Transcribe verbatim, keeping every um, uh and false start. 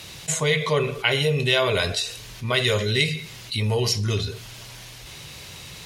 fue con I Am The Avalanche, Major League y Most Blood.